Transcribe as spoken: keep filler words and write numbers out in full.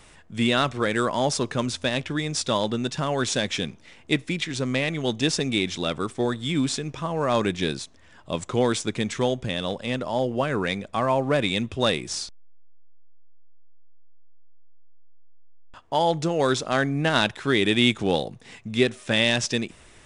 The operator also comes factory installed in the tower section. It features a manual disengage lever for use in power outages. Of course, the control panel and all wiring are already in place. All doors are not created equal. Get fast and